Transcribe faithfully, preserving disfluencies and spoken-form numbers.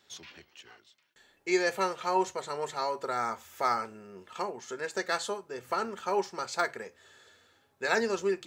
Y de Fan House pasamos a otra Fan House, en este caso de Fan House Massacre, del año dos mil